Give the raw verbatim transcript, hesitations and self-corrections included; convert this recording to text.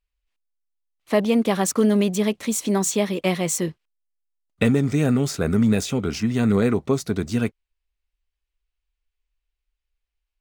Fabienne Carrasco nommée directrice financière et R S E. M M V annonce la nomination de Julien Noël au poste de directeur.